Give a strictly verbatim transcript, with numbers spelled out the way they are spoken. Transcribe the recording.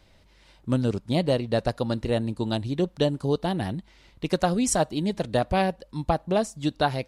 Menurutnya, dari data Kementerian Lingkungan Hidup dan Kehutanan, diketahui saat ini terdapat empat belas juta hektar